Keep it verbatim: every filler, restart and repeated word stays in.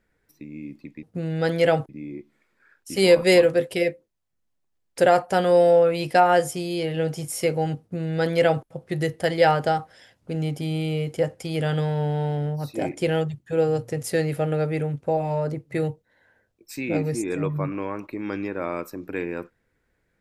questi tipi In maniera un... di, di Sì, è vero, social. perché trattano i casi e le notizie con- in maniera un po' più dettagliata, quindi ti, ti attirano, att- Sì, attirano di più la tua attenzione, ti fanno capire un po' di più la sì, sì, e lo questione. fanno anche in maniera sempre